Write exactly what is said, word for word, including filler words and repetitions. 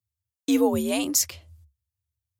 Ivoriansk.